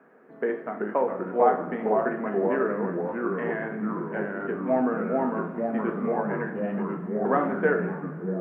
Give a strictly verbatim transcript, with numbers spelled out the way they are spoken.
based on color, black being pretty much zero, and as it gets warmer and warmer, you see there's more energy around this area.